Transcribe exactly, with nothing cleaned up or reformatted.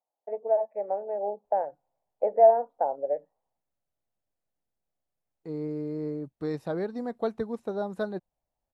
Películas que más me gustan es de Adam Sandler. Eh, pues a ver, dime cuál te gusta de Adam Sandler.